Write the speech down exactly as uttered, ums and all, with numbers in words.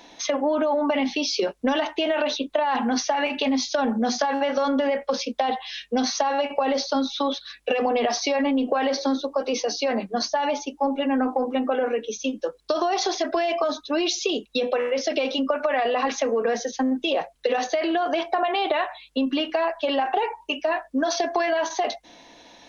seguro un beneficio, no las tiene registradas, no sabe quiénes son, no sabe dónde depositar, no sabe cuáles son sus remuneraciones ni cuáles son sus cotizaciones, no sabe si cumplen o no cumplen con los requisitos. Todo eso se puede construir, sí, y es por eso que hay que incorporarlas al seguro de cesantía, pero hacerlo de esta manera implica que en la práctica no se pueda hacer.